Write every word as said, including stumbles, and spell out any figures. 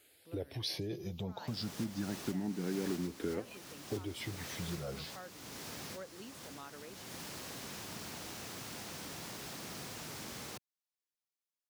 la poussée est donc rejetée directement derrière le moteur, au-dessus du fuselage.